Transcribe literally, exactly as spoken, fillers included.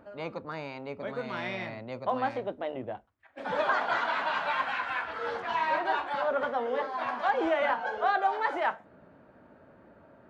Dia ikut main, dia ikut, oh, ikut main. main. Dia ikut oh, main. Mas ikut main juga? Udah ketemu ya? Oh iya ya, oh dong Mas ya?